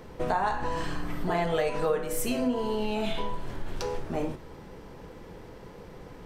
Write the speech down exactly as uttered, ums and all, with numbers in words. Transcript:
Kita main Lego di sini. Main